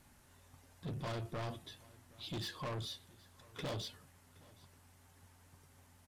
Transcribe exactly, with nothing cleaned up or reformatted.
The boy brought his horse closer.